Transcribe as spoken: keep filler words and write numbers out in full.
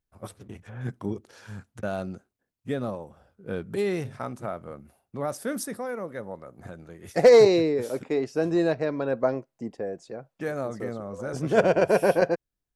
Okay, gut. Dann, genau. Äh, B, handhaben. Du hast fünfzig Euro gewonnen, Henry. Hey, okay, ich sende dir nachher meine Bankdetails, ja? Genau, genau. Selbstverständlich.